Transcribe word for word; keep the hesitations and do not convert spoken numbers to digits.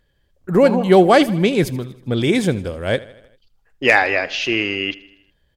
Rowan, your wife May is Malaysian though, right? Yeah, yeah. She